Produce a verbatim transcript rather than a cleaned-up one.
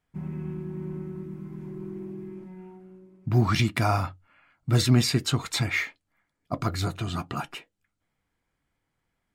Bůh říká, vezmi si, co chceš, a pak za to zaplať.